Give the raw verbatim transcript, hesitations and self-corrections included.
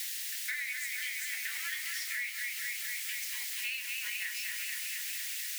First, I don't want to disagree. It's okay to play outside.